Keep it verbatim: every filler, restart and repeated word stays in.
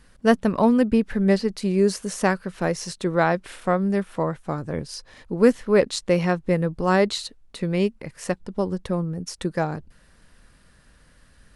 Let them only be permitted to use the sacrifices derived from their forefathers, with which they have been obliged to make acceptable atonements to God.